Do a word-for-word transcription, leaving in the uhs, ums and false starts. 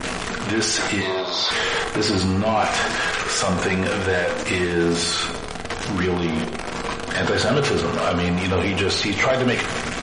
This is this is not something that is really anti-Semitism. I mean, you know, he just he tried to make